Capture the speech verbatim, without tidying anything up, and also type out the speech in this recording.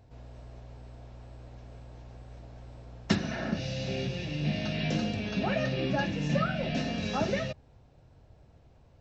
What have you done to Sonic? I'll never